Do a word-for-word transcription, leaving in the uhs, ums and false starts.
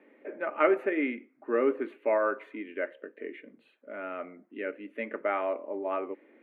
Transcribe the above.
No, I would say growth has far exceeded expectations. Um, you know, if you think about a lot of the